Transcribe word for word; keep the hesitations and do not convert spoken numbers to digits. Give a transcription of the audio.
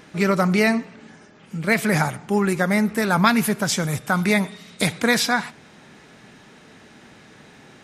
Quiero también reflejar públicamente las manifestaciones también expresas